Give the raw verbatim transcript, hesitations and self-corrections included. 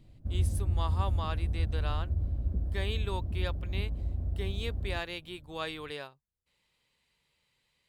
इस महामारी दे दुरान केईं लोकें अपने केइयें प्यारें गी गोआई ओड़ेआ।